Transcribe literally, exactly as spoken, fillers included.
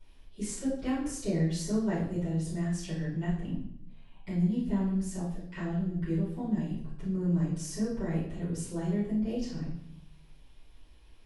He slipped downstairs so lightly that his master heard nothing, and then he found himself out in the beautiful night with the moonlight so bright that it was lighter than daytime.